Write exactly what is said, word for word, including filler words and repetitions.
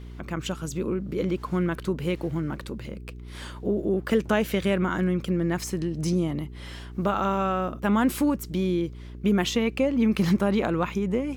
كم شخص بيقول بيقول لك هون مكتوب هيك وهون مكتوب هيك، وكل طائفة غير ما أنه يمكن من نفس الديانة. بقى تما نفوت بمشاكل يمكن الطريقة الوحيدة